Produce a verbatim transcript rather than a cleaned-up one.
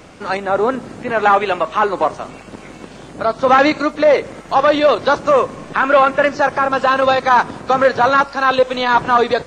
ऐनहरू हुन्, तिनीहरूलाई अविलम्ब फाल्नुपर्छ। र स्वाभाविक रूपले अब यो जस्तो हाम्रो अन्तरिम सरकारमा जानुभएका कमरेड झलनाथ खनालले पनि यहाँ आफ्ना अभिव्यक्ति